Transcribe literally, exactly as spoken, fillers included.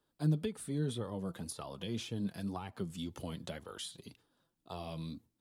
And the big fears are over consolidation and lack of viewpoint diversity. Um,